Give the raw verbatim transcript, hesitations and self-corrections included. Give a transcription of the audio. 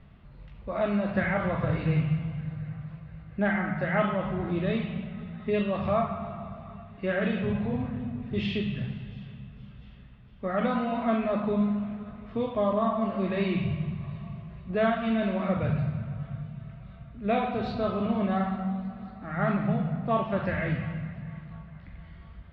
وأن نتعرف إليه. نعم تعرفوا إليه في الرخاء يعرفكم في الشدة، واعلموا أنكم فقراء إليه دائما وأبدا، لا تستغنون عنه طرفة عين.